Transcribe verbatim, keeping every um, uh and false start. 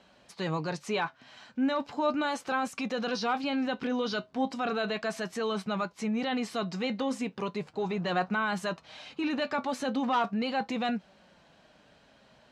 во Грција. Неопходно е странските државјани да приложат потврда дека се целосно вакцинирани со две дози против ковид деветнаесет или дека поседуваат негативен